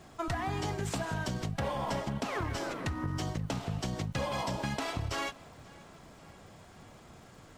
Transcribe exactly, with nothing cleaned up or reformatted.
I'm riding in the sun.